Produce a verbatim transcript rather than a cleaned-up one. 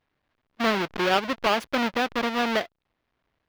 நான் எப்படியாவது பாஸ் பண்ணிட்டா பரவாயில்ல.